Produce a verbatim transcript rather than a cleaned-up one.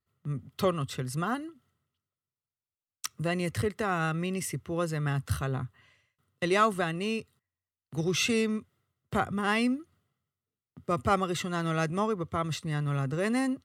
טונות של זמן, ואני אתחיל את המיני סיפור הזה מההתחלה. אליהו ואני גרושים פעמיים, בפעם הראשונה נולד מורי, בפעם השנייה נולד רנן,